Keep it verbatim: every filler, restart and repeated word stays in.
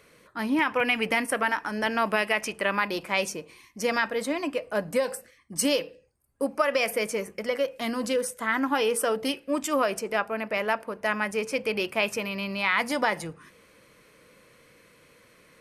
અહીં આપણને વિધાનસભાના અંદરનો ભાગ આ ચિત્રમાં દેખાય છે, જેમાં આપણે જોયું ને કે અધ્યક્ષ જે ઉપર બેસે છે એટલે કે એનું જે સ્થાન હોય એ સૌથી ઊંચું હોય છે. તો આપણને પહેલાં ફોટામાં જે છે તે દેખાય છે ને એની આજુબાજુ